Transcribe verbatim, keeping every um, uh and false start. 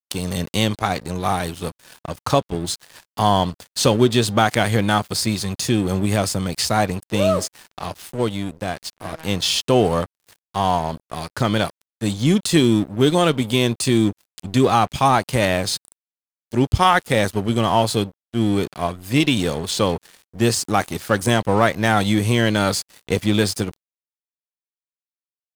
and impacting lives of, of couples. Um, so we're just back out here now for season two, and we have some exciting things uh, for you that's uh, in store um, uh, coming up. The YouTube, we're going to begin to do our podcast through podcast, but we're going to also do it uh, video. So this, like, if, for example, right now you're hearing us, if you listen to the